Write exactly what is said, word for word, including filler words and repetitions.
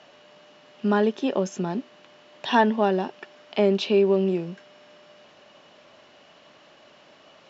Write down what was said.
Maliki Osman, Tan Hwa Luck and Chay Weng Yew